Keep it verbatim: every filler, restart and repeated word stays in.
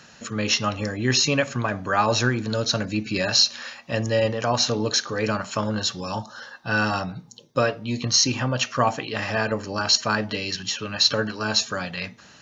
information on here. You're seeing it from my browser, even though it's on a V P S, and then it also looks great on a phone as well. Um, but you can see how much profit I had over the last five days, which is when I started last Friday.